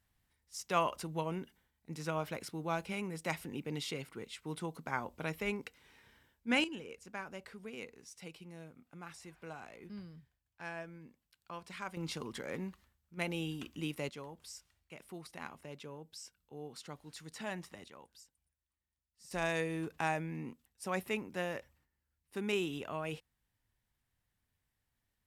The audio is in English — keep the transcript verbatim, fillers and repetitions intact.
start to want and desire flexible working, there's definitely been a shift, which we'll talk about. But I think mainly it's about their careers taking a, a massive blow. Mm. Um, after having children, many leave their jobs, get forced out of their jobs, or struggle to return to their jobs. So, um, so I think that for me, I